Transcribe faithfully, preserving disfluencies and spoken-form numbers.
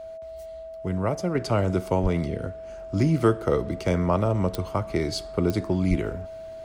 When Rata retired the following year, Lee Vercoe became Mana Motuhake's political leader.